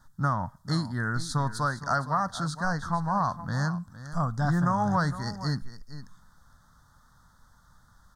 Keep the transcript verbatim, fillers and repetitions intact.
No, no, eight years. Eight so years. It's like so I watched like, this guy watch come, this guy up, come man. up, man. Oh, definitely. You know, like, like it. it, it